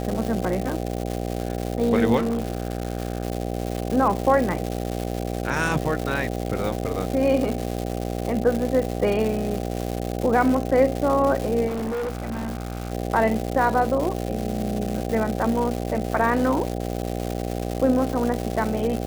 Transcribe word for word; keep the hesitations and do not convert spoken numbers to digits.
¿Hacemos en pareja? ¿Voleibol? Y... No, Fortnite. Ah, Fortnite, perdón, perdón. Sí, entonces este jugamos eso eh, para el sábado, eh, nos levantamos temprano, fuimos a una cita médica